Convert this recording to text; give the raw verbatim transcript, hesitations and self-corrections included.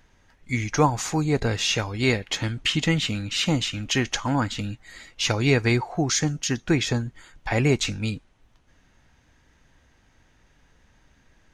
羽状复叶的小叶呈披针形、线形至长卵形，小叶为互生至对生，排列紧密。